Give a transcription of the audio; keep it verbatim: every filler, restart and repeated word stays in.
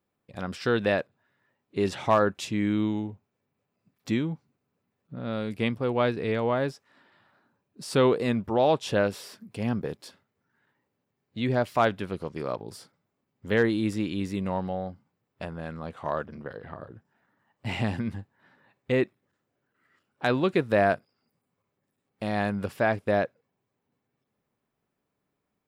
And I'm sure that is hard to do, uh, gameplay-wise, A O-wise. So in Brawl Chess Gambit, you have five difficulty levels. Very easy, easy, normal, and then like hard and very hard. And it, I look at that and the fact that